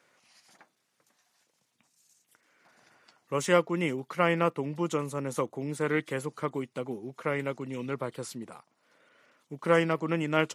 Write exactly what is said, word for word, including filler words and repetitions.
러시아군이 우크라이나 동부 전선에서 공세를 계속하고 있다고 우크라이나군이 오늘 밝혔습니다. 우크라이나군은 이날